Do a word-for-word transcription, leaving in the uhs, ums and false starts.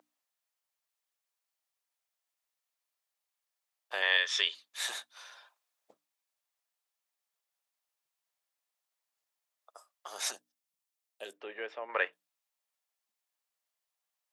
Eh, sí. El tuyo es hombre.